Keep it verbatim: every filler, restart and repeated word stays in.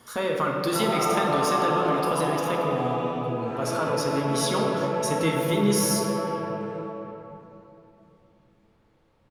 très, enfin, le deuxième extrait de cet album et le troisième extrait qu'on qu'on passera dans cette émission, c'était Venice